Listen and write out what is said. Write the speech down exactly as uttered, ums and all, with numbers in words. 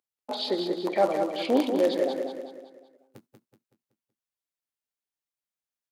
significava l'insult més gran.